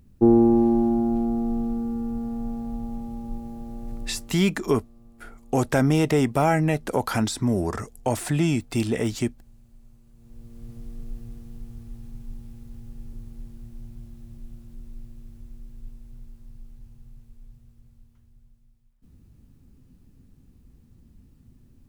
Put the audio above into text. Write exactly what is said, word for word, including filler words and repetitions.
Stig upp och ta med dig barnet och hans mor och fly till Egypten.